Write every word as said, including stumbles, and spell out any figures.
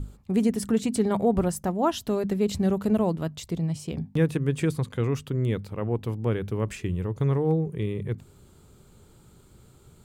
видит исключительно образ того, что это вечный рок-н-ролл двадцать четыре на семь? Я тебе честно скажу, что нет. Работа в баре — это вообще не рок-н-ролл, и это